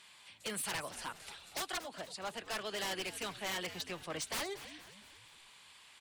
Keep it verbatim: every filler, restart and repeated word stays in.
en Zaragoza. Otra mujer se va a hacer cargo de la Dirección General de Gestión Forestal.